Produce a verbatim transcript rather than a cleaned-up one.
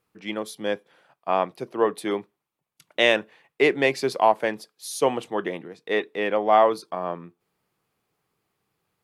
Geno Smith um, to throw to, and it makes this offense so much more dangerous. It it allows um,